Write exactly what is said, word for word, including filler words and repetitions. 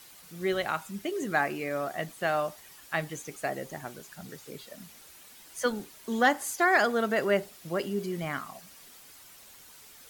really awesome things about you. And so I'm just excited to have this conversation. So let's start a little bit with what you do now.